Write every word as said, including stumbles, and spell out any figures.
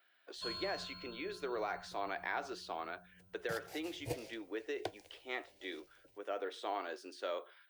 So yes, you can use the relaxed sauna as a sauna, but there are things you can do with it you can't do with other saunas. And so